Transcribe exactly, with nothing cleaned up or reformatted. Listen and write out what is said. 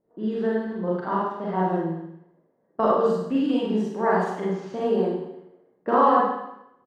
even look up to heaven, but was beating his breast and saying, God,